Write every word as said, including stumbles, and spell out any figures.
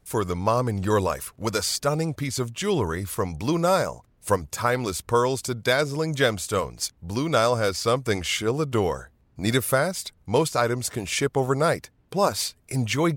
For the mom in your life with a stunning piece of jewelry from Blue Nile. From timeless pearls to dazzling gemstones, Blue Nile has something she'll adore. Need it fast? Most items can ship overnight. Plus, enjoy